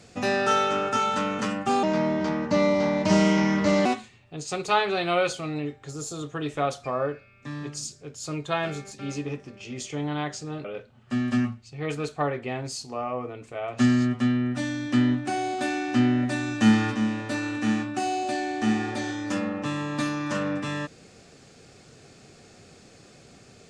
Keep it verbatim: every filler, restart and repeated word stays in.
And sometimes I notice when, because this is a pretty fast part, it's it's sometimes it's easy to hit the G string on accident. So here's this part again, slow, then fast.